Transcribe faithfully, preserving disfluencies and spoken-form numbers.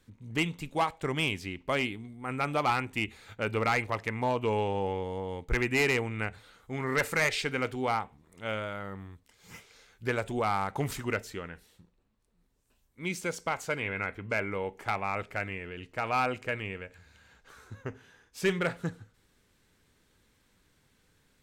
ventiquattro mesi. Poi andando avanti eh, dovrai in qualche modo prevedere un, un refresh della tua eh, della tua configurazione. mister Spazzaneve, no, è più bello Cavalcaneve, il Cavalcaneve. Sembra